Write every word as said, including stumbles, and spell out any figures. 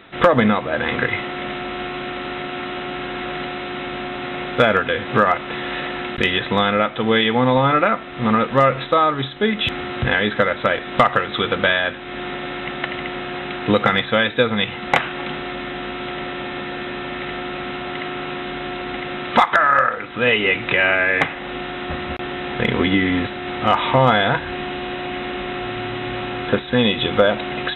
Probably not that angry. Saturday, right. So you just line it up to where you want to line it up. Line it right at the start of his speech. Now he's got to say fuckers with a bad look on his face, doesn't he? Fuckers! There you go. I think we'll use a higher percentage of that